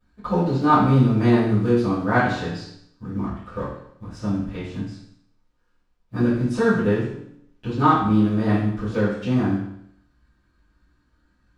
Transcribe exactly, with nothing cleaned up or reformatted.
Cold does not mean a man who lives on radishes, remarked Crook with some impatience. And a conservative does not mean a man who preserves jam.